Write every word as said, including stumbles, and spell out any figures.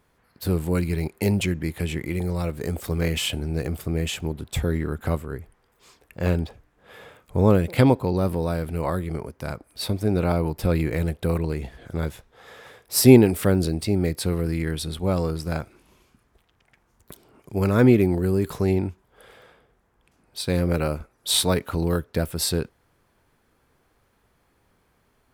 to avoid getting injured because you're eating a lot of inflammation, and the inflammation will deter your recovery. And well, on a chemical level, I have no argument with that. Something that I will tell you anecdotally, and I've seen in friends and teammates over the years as well, is that when I'm eating really clean, say I'm at a slight caloric deficit,